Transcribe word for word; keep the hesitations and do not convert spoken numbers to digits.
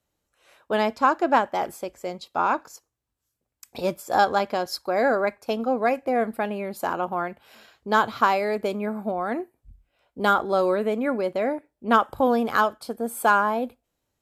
When I talk about that six inch box, it's uh, like a square or rectangle right there in front of your saddle horn, not higher than your horn, not lower than your wither, not pulling out to the side,